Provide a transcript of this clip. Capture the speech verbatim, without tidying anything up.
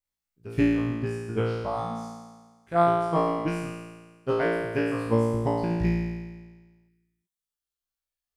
Das fehlt noch ein bisschen der Spaß. Klar, es war ein bisschen der Reifen, der was konnte.